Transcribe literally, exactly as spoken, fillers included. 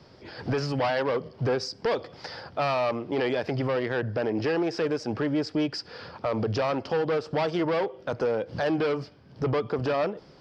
This is why I wrote this book. Um, you know, I think you've already heard Ben and Jeremy say this in previous weeks, um, but John told us why he wrote at the end of the book of John.